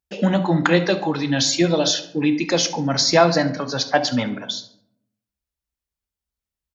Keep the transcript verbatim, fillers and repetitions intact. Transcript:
una concreta coordinació de les polítiques comercials entre els Estats membres.